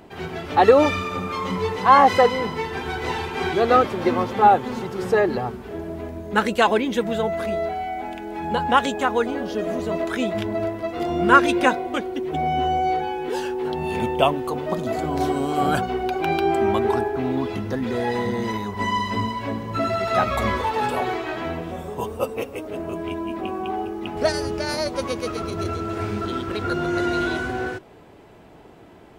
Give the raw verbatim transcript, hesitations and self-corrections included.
Allô? Ah, salut! Non, non, tu me déranges pas, je suis tout seul, là. Marie-Caroline, je vous en prie. Ma Marie-Caroline, je vous en prie. Marie-Caroline. Il est encore prison, malgré tout est à l'air. Il est encore prison.